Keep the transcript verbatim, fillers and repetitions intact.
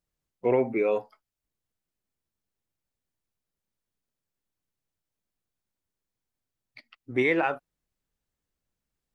أوروبي اه. بيلعب